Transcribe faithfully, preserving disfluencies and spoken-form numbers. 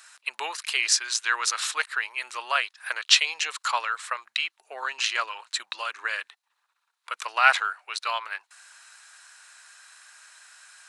In both cases, there was a flickering in the light and a change of color from deep orange-yellow to blood red, but the latter was dominant.